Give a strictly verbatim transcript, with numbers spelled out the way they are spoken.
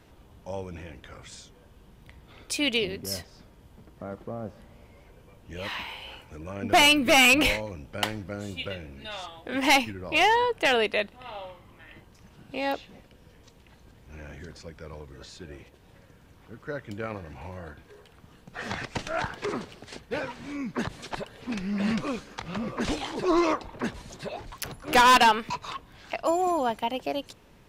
All in handcuffs. Two dudes. Fireflies. Yep. They lined bang, up. Bang bang. And bang bang she bang. No. Bang. Yeah, totally did. Oh man. Yep. Yeah, I hear it's like that all over the city. They're cracking down on them hard. Got him. Oh, I gotta get a